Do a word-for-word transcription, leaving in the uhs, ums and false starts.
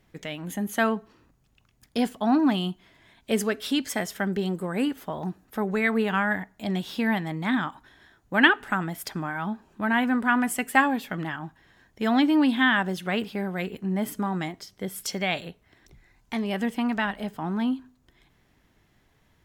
things. And so if only is what keeps us from being grateful for where we are in the here and the now. We're not promised tomorrow. We're not even promised six hours from now. The only thing we have is right here, right in this moment, this today. And the other thing about if only